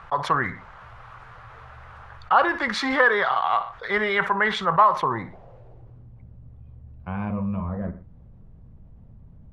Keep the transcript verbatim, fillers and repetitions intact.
Tariq. I didn't think she had a, uh, any information about Tariq. I don't know. I got